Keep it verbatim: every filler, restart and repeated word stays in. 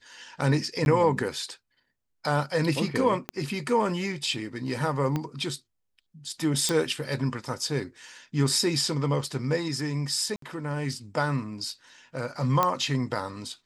and it's in mm. August. Uh, and if okay. you go on, if you go on YouTube and you have a just do a search for Edinburgh Tattoo, you'll see some of the most amazing synchronized bands uh, and marching bands